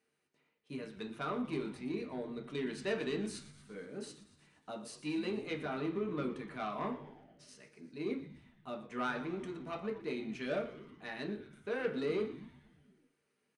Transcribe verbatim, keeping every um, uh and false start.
He has been found guilty on the clearest evidence, first, of stealing a valuable motor car, secondly, of driving to the public danger, and thirdly,